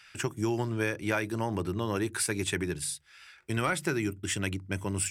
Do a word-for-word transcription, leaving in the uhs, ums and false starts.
çok yoğun ve yaygın olmadığından orayı kısa geçebiliriz. Üniversitede yurt dışına gitme konusu